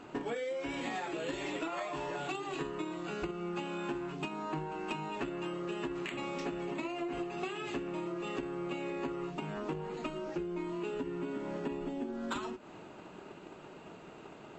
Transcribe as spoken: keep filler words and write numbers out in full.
Way yeah, but it ain't right done.